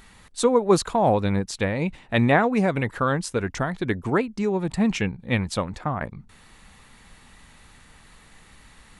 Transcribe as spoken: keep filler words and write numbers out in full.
So it was called in its day, and now we have an occurrence that attracted a great deal of attention in its own time.